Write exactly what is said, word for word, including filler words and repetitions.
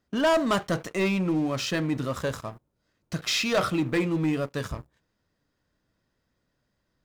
למה תטענו השם מדרכיך? תקשיח ליבנו מיראתך.